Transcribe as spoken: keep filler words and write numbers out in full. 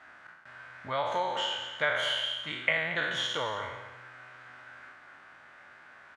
Well, folks, that's the end of the story.